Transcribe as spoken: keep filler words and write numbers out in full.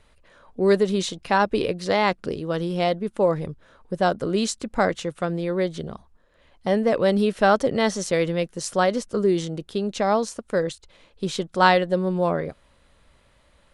were that he should copy exactly what he had before him without the least departure from the original, and that when he felt it necessary to make the slightest allusion to King Charles the First, he should fly to the memorial.